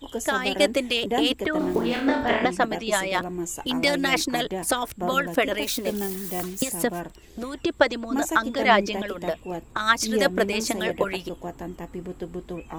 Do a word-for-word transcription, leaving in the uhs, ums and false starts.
കായികത്തിന്റെ ഏറ്റവും ഉയർന്ന ഭരണസമിതിയായ international soft ball ഫെഡറേഷനിൽ S F നൂറ്റി പതിമൂന്ന് അംഗരാജ്യങ്ങളുണ്ട്, ആശ്രിത പ്രദേശങ്ങൾ ഒഴികെ.